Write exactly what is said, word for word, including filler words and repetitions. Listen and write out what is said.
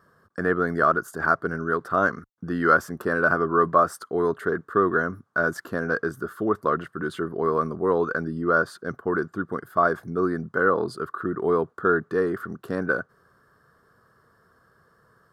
enabling the audits to happen in real time. The U S and Canada have a robust oil trade program, as Canada is the fourth largest producer of oil in the world, and the U S imported three point five million barrels of crude oil per day from Canada.